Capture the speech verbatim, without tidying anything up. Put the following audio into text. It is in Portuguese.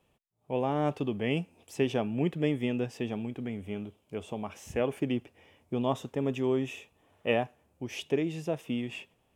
Olá, tudo bem? Seja muito bem-vinda, seja muito bem-vindo. Eu sou Marcelo Felipe e o nosso tema de hoje é os três desafios